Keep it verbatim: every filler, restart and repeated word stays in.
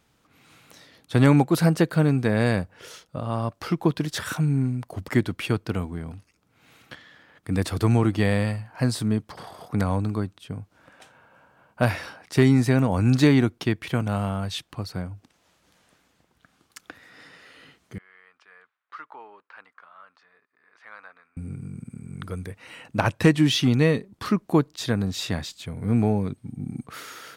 저녁 먹고 산책하는데 아, 풀꽃들이 참 곱게도 피었더라고요. 근데 저도 모르게 한숨이 푹 나오는 거 있죠. 아휴, 제 인생은 언제 이렇게 피려나 싶어서요. 그 이제 풀꽃 하니까 이제 생각나는 건데 나태주 시인의 풀꽃이라는 시 아시죠? 뭐